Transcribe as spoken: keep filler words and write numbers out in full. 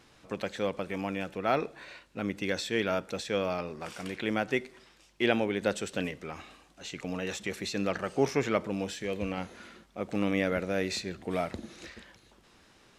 protecció del patrimoni natural, la mitigació i l'adaptació del, del canvi climàtic i la mobilitat sostenible, així com una gestió eficient dels recursos i la promoció d'una economia verda i circular.